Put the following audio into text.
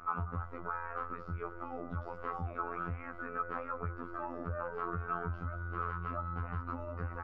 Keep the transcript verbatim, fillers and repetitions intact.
I'm a pussy wide open, she a fool. She said she only dancing to pay her way to school. I told her don't trip, but if that's cool.